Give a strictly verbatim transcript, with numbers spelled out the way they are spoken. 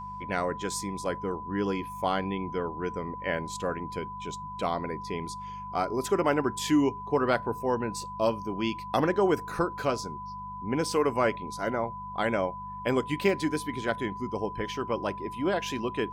now, it just seems like they're really finding their rhythm and starting to just dominate teams. Uh, let's go to my number two quarterback performance of the week. I'm going to go with Kirk Cousins, Minnesota Vikings. I know, I know. And look, you can't do this because you have to include the whole picture, but like if you actually look at